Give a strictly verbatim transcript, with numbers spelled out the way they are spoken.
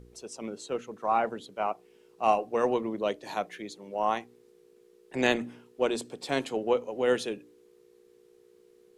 to some of the social drivers about uh, where would we like to have trees and why. And then what is potential, what, where is it